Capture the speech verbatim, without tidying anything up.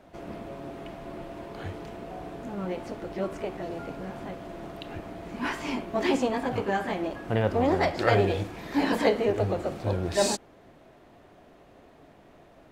なのでちょっと気をつけてあげてください。すみません、お大事になさってくださいね。ありがとうございます。ごめんなさい、ふたりで会話されているところちょっと邪魔